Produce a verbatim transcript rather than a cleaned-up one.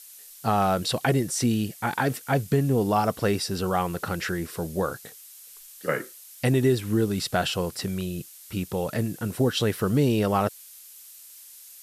Um, so I didn't see, I, I've, I've been to a lot of places around the country for work. Right. And it is really special to meet people. And unfortunately for me, a lot of